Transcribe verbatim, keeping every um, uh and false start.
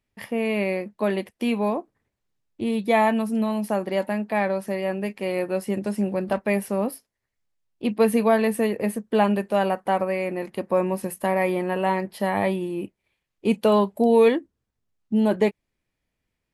viaje colectivo y ya nos, no nos saldría tan caro, serían de que doscientos cincuenta pesos. Y pues igual ese, ese plan de toda la tarde en el que podemos estar ahí en la lancha y, y todo cool, no, de